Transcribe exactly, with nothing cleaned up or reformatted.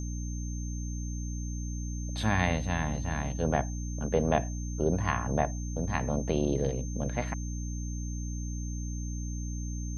ใช่ใช่ใช่คือแบบมันเป็นแบบพื้นฐานแบบพื้นฐานดนตรีเลยเหมือนคล้าย